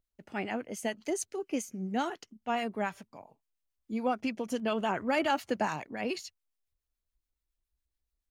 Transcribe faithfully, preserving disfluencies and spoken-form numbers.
to point out is that this book is not biographical. You want people to know that right off the bat, right?